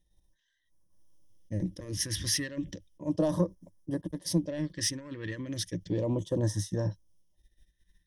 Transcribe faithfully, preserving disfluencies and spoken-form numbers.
Entonces, pues sí, era un, t- un trabajo, yo creo que es un trabajo que sí no volvería a menos que tuviera mucha necesidad.